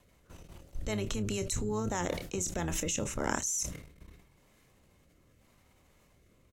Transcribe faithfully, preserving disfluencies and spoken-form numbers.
then it can be a tool that is beneficial for us.